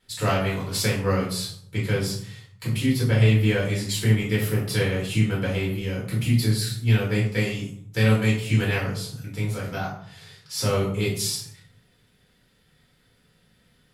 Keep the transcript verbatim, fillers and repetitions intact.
driving on the same roads, because computer behavior is extremely different to human behavior. Computers, you know, they they they don't make human errors and things like that. So it's